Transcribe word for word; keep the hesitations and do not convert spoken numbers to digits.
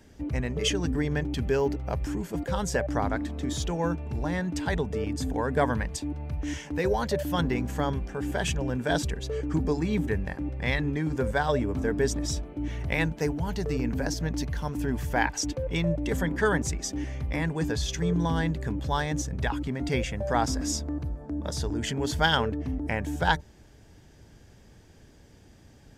an initial agreement to build a proof-of-concept product to store land title deeds for a government. They wanted funding from professional investors who believed in them and knew the value of their business. And they wanted the investment to come through fast, in different currencies, and with a streamlined compliance and documentation process. A solution was found, and fact